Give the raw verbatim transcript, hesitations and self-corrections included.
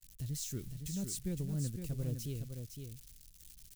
That is true. That is Do not true. spare the wine of the cabaretier.